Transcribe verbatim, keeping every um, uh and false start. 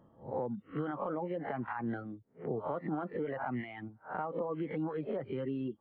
โอ้อยู่นครหลวงเวียงจันทร์ฐานหนึ่งผู้ขอสงวนชื่อและตำแหน่งข่าวต่อวิทยุเอเชียเสรี